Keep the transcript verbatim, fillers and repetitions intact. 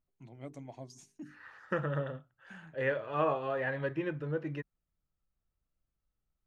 دمياط المحافظة. هي اه اه يعني مدينة دمياط الجديدة.